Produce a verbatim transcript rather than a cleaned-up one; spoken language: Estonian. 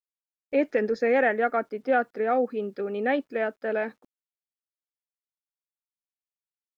Etenduse järel jagati teatri auhindu nii näitlejatele